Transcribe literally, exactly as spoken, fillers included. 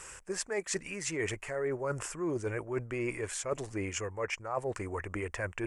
This makes it easier to carry one through than it would be if subtleties or much novelty were to be attempted.